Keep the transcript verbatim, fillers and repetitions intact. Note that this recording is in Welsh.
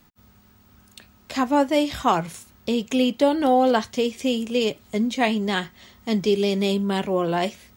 Cafodd ei chorff ei gludo nôl at ei theulu yn Tsieina yn dilyn ei marwolaeth.